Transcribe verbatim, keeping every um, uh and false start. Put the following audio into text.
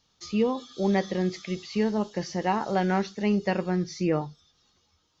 una transcripció del que serà la nostra intervenció.